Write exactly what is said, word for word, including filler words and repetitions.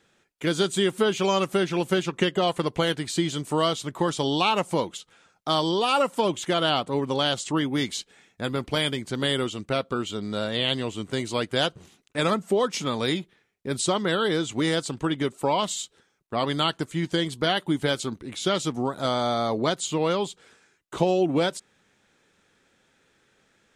because it's the official, unofficial, official kickoff for the planting season for us. And, of course, a lot of folks, a lot of folks got out over the last three weeks and have been planting tomatoes and peppers and uh, annuals and things like that. And, unfortunately, in some areas, we had some pretty good frosts, probably knocked a few things back. We've had some excessive uh, wet soils, cold, wet